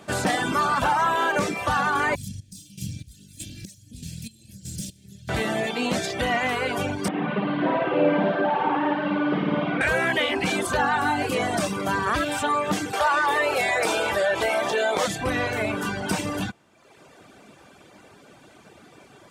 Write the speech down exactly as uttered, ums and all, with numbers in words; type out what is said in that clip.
Set my heart on fire each day. Burning desire, my heart's on fire in a dangerous way.